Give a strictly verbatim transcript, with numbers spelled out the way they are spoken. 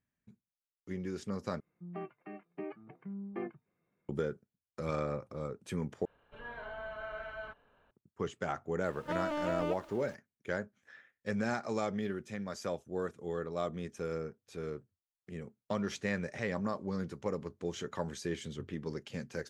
We can do this another time. A little bit uh, uh, too important. Push back, whatever. And I, and I walked away. Okay. And that allowed me to retain my self-worth, or it allowed me to, to, you know, understand that, hey, I'm not willing to put up with bullshit conversations or people that can't text